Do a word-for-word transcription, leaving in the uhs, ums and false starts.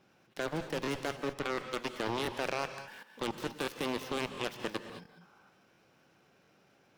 Tabut herrietako produktoritza oñatarrak kontzertu eskaini zuen gaztelekuan.